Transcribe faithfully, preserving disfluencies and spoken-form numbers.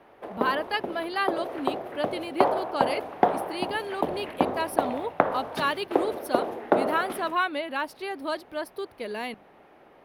भारतक महिला लोकनिक प्रतिनिधित्व करैत स्त्रीगण लोकनिक एकटा समूह औपचारिक रूपसँ विधानसभामे राष्ट्रीय ध्वज प्रस्तुत कयलनि।